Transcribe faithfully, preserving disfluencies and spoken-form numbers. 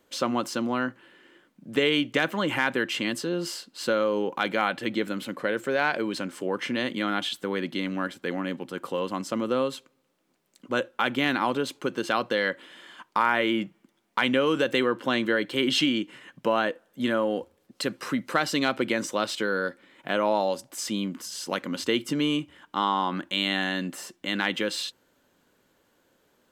somewhat similar. They definitely had their chances, so I got to give them some credit for that. It was unfortunate, you know, and that's just the way the game works, that they weren't able to close on some of those. But again, I'll just put this out there. I I know that they were playing very cagey, but, you know, to pre pressing up against Leicester at all seemed like a mistake to me. Um, and and I just